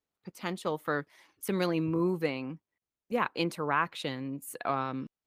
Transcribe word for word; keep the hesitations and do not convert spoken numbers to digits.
potential for some really moving, yeah, interactions um,